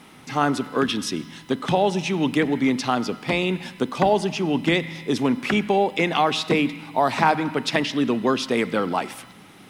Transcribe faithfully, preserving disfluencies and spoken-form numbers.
times of urgency. The calls that you will get will be in times of pain. The calls that you will get is when people in our state are having potentially the worst day of their life.